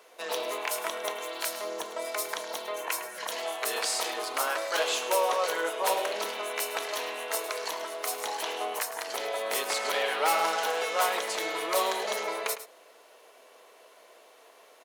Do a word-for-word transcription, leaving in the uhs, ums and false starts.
This is my freshwater home. It's where I like to roam.